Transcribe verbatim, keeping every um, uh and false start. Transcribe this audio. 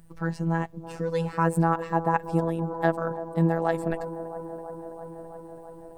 A person that truly has not had that feeling ever in their life when it comes